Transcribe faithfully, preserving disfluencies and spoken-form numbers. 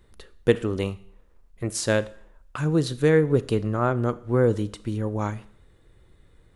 bitterly, and said, "I was very wicked, and I am not worthy to be your wife."